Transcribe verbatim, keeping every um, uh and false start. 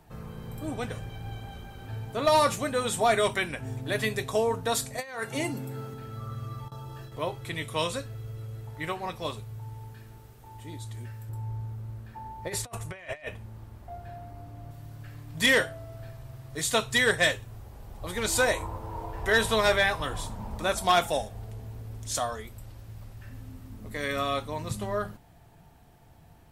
Ooh, window. The large window is wide open, letting the cold dusk air in. Well, can you close it? You don't want to close it. Jeez, dude. Hey, stuffed bear head. Deer. A stuffed deer head. I was gonna say, bears don't have antlers, but that's my fault. Sorry. Okay, uh, go in this door.